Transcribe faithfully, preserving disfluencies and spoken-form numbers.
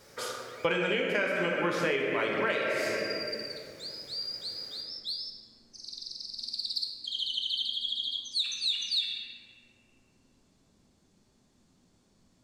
But in the New Testament, we're saved by grace.